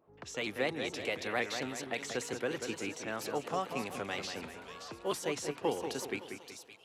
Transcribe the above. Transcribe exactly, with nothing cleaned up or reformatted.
Say venue to get directions, accessibility details or parking information. Or say support to speak.